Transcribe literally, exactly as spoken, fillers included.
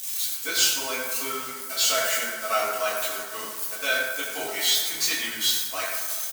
This will include a section that I would like to remove, and then the focus continues like